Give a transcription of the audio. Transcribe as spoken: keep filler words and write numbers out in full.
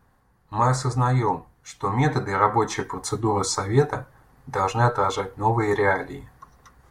Мы осознаем, что методы и рабочая процедура Совета должны отражать новые реалии.